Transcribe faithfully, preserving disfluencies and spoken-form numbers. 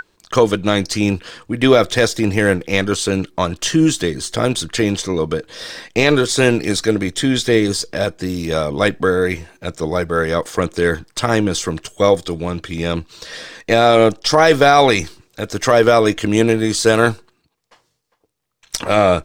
COVID nineteen. We do have testing here in Anderson on Tuesdays. Times have changed a little bit. Anderson is going to be Tuesdays at the uh, library, at the library out front there. Time is from twelve to one p.m. Uh, Tri-Valley, at the Tri-Valley Community Center. Uh,